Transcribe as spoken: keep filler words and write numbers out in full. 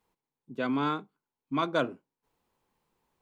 jama magal